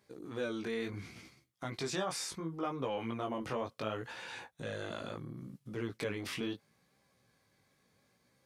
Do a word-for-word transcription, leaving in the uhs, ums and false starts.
väldigt entusiasm bland dem när man pratar eh, brukarinflytande